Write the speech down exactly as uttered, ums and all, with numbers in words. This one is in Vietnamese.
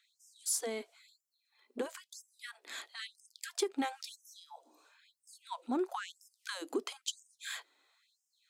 C. Đối với chức danh là có chức năng gì nhiều, một món quà từ của Thiên Chúa